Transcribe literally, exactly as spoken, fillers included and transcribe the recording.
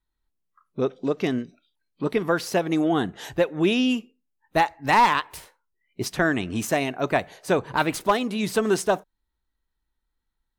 Look, look in, look in verse seventy-one. That we, that, that is turning. He's saying, okay, so I've explained to you some of the stuff